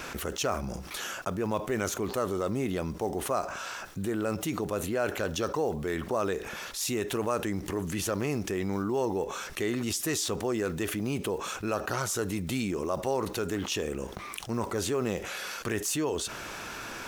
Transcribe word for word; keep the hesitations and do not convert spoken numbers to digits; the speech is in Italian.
Facciamo. Abbiamo appena ascoltato da Miriam poco fa dell'antico patriarca Giacobbe, il quale si è trovato improvvisamente in un luogo che egli stesso poi ha definito la casa di Dio, la porta del cielo. Un'occasione preziosa.